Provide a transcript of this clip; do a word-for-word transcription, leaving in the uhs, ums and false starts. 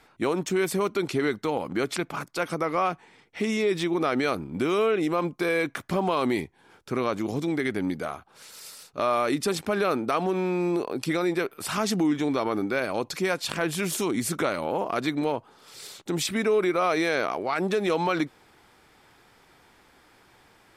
연초에 세웠던 계획도 며칠 바짝 하다가 해이해지고 나면 늘 이맘때 급한 마음이 들어가지고 허둥대게 됩니다. 아, 이천십팔 년 남은 기간이 이제 사십오 일 정도 남았는데 어떻게 해야 잘 쓸 수 있을까요? 아직 뭐 좀 십일월이라 예 완전히 연말 느...